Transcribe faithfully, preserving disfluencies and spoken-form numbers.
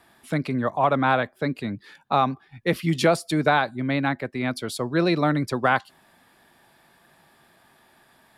thinking, your automatic thinking. Um, if you just do that, you may not get the answer. So really learning to rack